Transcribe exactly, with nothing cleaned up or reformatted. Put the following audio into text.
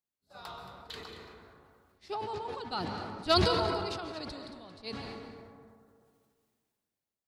সোম মঙ্গলবার যন্ত্রমন্ত্রী সংগ্রামী যৌথ মঞ্চের